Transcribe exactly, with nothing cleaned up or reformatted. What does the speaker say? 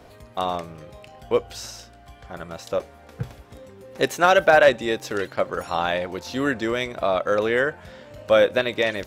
Um, whoops, kind of messed up. It's not a bad idea to recover high, which you were doing uh, earlier, but then again, if